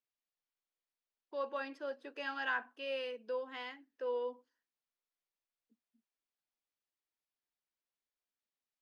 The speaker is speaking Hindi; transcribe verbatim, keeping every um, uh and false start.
फोर पॉइंट्स हो चुके हैं और आपके दो हैं, तो